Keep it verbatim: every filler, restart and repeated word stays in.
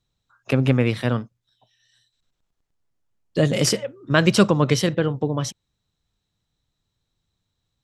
¿Qué, qué me dijeron? Es- me han dicho como que es el perro un poco más